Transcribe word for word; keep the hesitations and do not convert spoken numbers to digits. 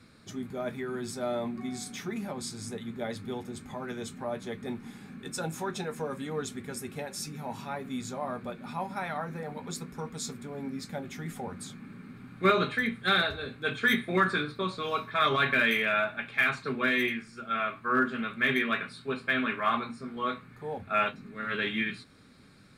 What we've got here is um, these tree houses that you guys built as part of this project, and it's unfortunate for our viewers because they can't see how high these are, but how high are they, and what was the purpose of doing these kind of tree forts? Well, the tree uh, the, the tree forts is supposed to look kind of like a, uh, a Castaways uh, version of maybe like a Swiss Family Robinson look. Cool. Uh, where they use